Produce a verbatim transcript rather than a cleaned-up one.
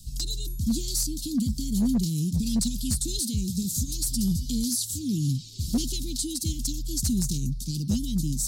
Yes, you can get that any day, but on Takis Tuesday, the Frosty is free. Make every Tuesday a Takis Tuesday. Gotta be Wendy's.